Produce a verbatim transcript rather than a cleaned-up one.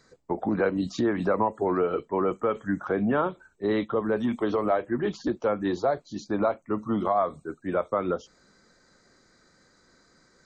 beaucoup d'amitié évidemment pour le, pour le peuple ukrainien. Et comme l'a dit le président de la République, c'est un des actes, si ce n'est l'acte le plus grave depuis la fin de la